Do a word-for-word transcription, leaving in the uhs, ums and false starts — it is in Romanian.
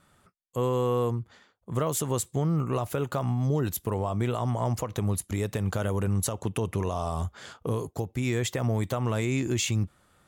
Vreau să vă spun, la fel ca mulți probabil, am, am foarte mulți prieteni care au renunțat cu totul la copiii ăștia, mă uitam la ei, își